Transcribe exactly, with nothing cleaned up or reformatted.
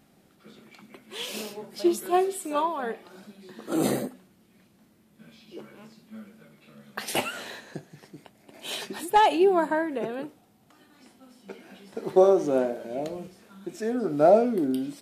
She's so smart. Was that you or her, Devin? What was that, Alan? It's in her nose.